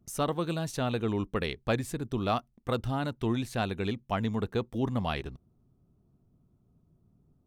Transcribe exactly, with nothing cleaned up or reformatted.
സർവകലാശാലകളുൾപ്പെടെ പരിസരത്തുള്ള പ്രധാന തൊഴിൽശാലകളിൽ പണിമുടക്ക് പൂർണ്ണമായിരുന്നു